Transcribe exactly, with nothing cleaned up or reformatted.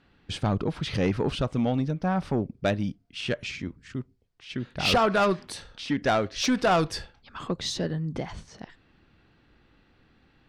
is fout opgeschreven of zat de mol niet aan tafel bij die sh- shoot, shoot, shootout. Shoutout. Shootout. Shootout. Je mag ook sudden death zeggen.